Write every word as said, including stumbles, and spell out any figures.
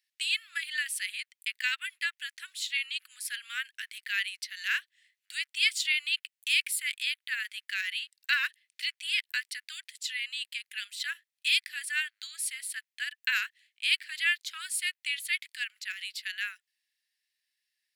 तीन महिला सहित एकावन टा प्रथम श्रेणीक मुसलमान अधिकारी छलाह, द्वितीय श्रेणीक एक सौ एक टा अधिकारी आ तृतीय आ चतुर्थ श्रेणी के क्रमशः एक हजार दू सौ सत्तर आ एक हजार छओ सौ तिरसठ कर्मचारी छलाह।